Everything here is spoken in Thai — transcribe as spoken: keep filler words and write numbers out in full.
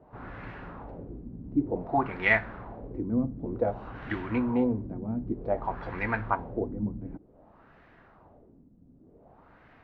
ที่ผมพูดอย่างเงี้ยถึงแม้ว่าผมจะอยู่นิ่งๆแต่ว่าจิตใจของผมนี่มันปั่นป่วนไปหมดเลยครับ